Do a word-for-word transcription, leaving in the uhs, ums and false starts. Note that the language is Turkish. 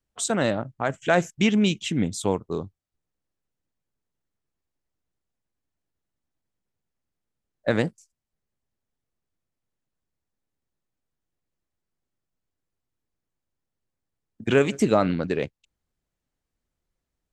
Baksana ya. Half-Life bir mi iki mi sordu. Evet. Gravity Gun mı direkt?